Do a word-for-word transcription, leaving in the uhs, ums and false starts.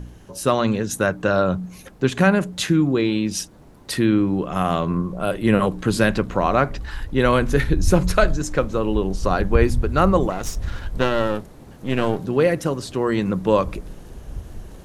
selling is that uh, there's kind of two ways to um, uh, you know, present a product, you know, and to, sometimes this comes out a little sideways, but nonetheless, the you know the way I tell the story in the book